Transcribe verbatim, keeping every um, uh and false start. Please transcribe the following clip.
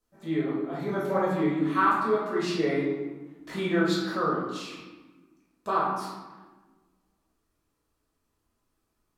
view, a human point of view, you have to appreciate Peter's courage. But